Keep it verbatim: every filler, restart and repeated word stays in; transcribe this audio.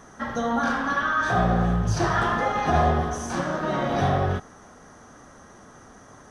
너만 나 잘해.